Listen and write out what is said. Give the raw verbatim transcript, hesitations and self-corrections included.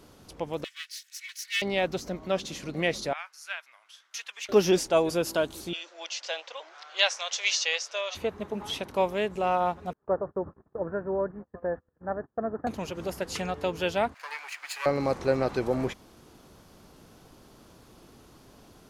spowodować wzmocnienie dostępności Śródmieścia z zewnątrz. Czy ty byś korzystał ze stacji Łódź Centrum? Jasne, oczywiście. Jest to świetny punkt przesiadkowy dla na przykład osób z obrzeży Łodzi, czy też nawet samego centrum, żeby dostać się na te obrzeża. To nie musi być realną alternatywą.